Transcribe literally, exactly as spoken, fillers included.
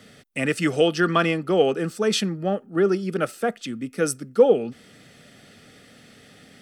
And if you hold your money in gold, inflation won't really even affect you because the gold